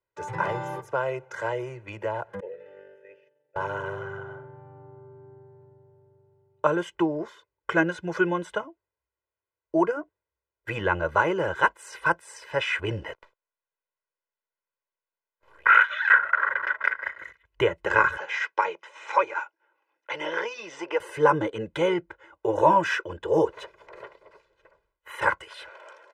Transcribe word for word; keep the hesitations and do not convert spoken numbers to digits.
Das eins, zwei, drei wieder unsichtbar. Alles doof, kleines Muffelmonster? Oder wie Langeweile ratzfatz verschwindet. Der Drache speit Feuer. Eine riesige Flamme in Gelb, Orange und Rot. Fertig.